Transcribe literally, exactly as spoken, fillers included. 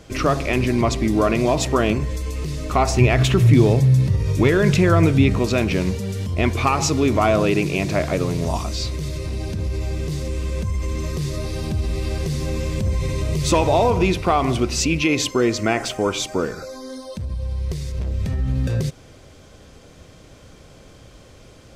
Truck engine must be running while spraying, costing extra fuel, wear and tear on the vehicle's engine, and possibly violating anti-idling laws. Solve all of these problems with C J Spray's MaxForce sprayer.